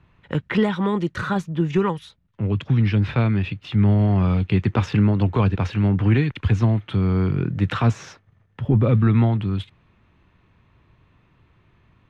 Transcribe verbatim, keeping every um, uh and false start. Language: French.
euh, clairement des traces de violence. On retrouve une jeune femme, effectivement, euh, qui a été partiellement, dont le corps a été partiellement brûlé, qui présente euh, des traces probablement de